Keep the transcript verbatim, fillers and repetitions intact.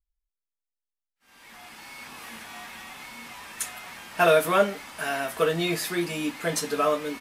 Hello everyone, uh, I've got a new three D printer development